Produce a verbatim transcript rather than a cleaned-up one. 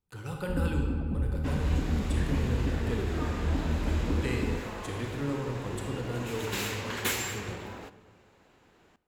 కళాఖండాలు మన కథలు చేతులైన వ్యాఖ్యలు అంటే చరిత్రలో మనం పంచుకున్న దానిలో